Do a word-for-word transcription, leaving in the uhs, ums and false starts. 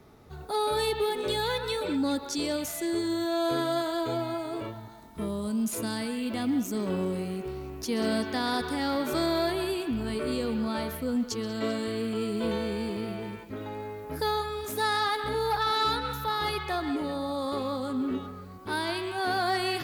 Ôi buồn nhớ như một chiều xưa, hồn say đắm rồi chờ ta theo với người yêu ngoài phương trời. Không gian u ám phai tâm hồn, anh ơi